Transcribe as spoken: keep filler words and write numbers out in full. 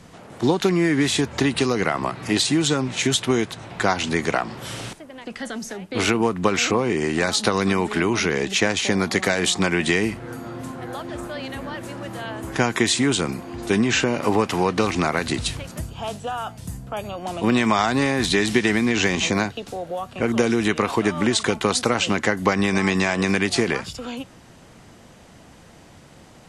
Плод у нее весит три килограмма, и Сьюзан чувствует каждый грамм. Живот большой, и я стала неуклюжей, чаще натыкаюсь на людей. Как и Сьюзан, Таниша вот-вот должна родить. Внимание, здесь беременная женщина. Когда люди проходят близко, то страшно, как бы они на меня не налетели.